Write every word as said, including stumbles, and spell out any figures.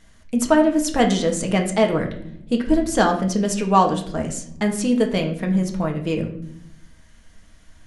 In spite of his prejudice against Edward, he could put himself into Mister Walder's place and see the thing from his point of view.